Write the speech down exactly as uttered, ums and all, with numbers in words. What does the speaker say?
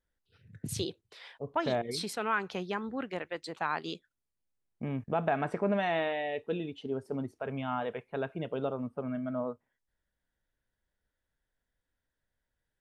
Sì, Ok. poi ci sono anche gli hamburger vegetali. Mm, vabbè, ma secondo me quelli lì ce li possiamo risparmiare perché alla fine poi loro non sono nemmeno